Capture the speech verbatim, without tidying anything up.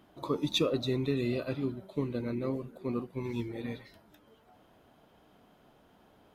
ko icyo agendereye ari ugukundana nawe urukundo rw'umwimerere.